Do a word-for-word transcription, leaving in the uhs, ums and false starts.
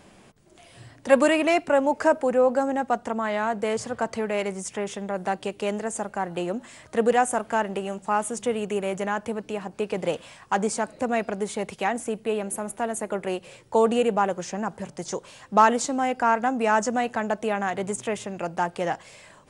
ത്രിപുരയിലെ പ്രമുഖ പുരോഗമന പത്രമായ ദേശർ കഥയുടെ രജിസ്ട്രേഷൻ റദ്ദാക്കിയ കേന്ദ്ര സർക്കാരിന്റെയും ത്രിപുര സർക്കാരിന്റെയും ഫാസിസ്റ്റ് രീതിയിലെ ജനാധിപത്യ ഹത്യക്കെതിരെ അതിശക്തമായി പ്രതിഷേധിക്കാൻ സിപിഐഎം സംസ്ഥാന സെക്രട്ടറി കോടിയേരി ബാലകൃഷ്ണൻ അഭ്യർത്ഥിച്ചു. ബാലിശമായ കാരണം വ്യാജമായി കണ്ടെത്തിയാണ് രജിസ്ട്രേഷൻ റദ്ദാക്കിയത്.